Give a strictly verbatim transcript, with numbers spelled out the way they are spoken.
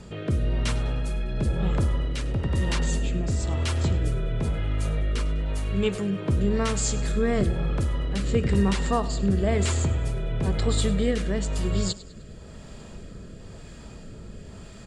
Merci, je m'en sortirai. Mais bon, l'humain si cruel a fait que ma force me laisse. À trop subir reste le visu.